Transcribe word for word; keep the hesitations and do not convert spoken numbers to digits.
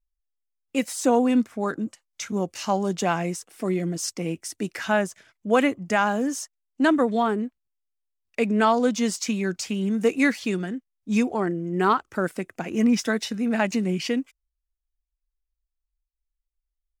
It's so important to apologize for your mistakes, because what it does, number one, acknowledges to your team that you're human. You are not perfect by any stretch of the imagination.